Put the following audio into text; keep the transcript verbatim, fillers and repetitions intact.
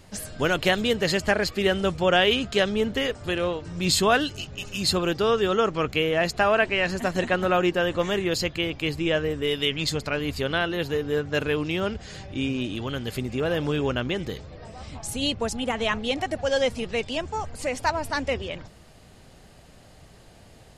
Bueno, ¿qué ambiente se está respirando por ahí? ¿Qué ambiente, pero visual y, y sobre todo de olor? Porque a esta hora que ya se está acercando la horita de comer, yo sé que, que es día de, de, de guisos tradicionales, de, de, de reunión y, y, bueno, en definitiva, de muy buen ambiente. Sí, pues mira, de ambiente te puedo decir, de tiempo se está bastante bien.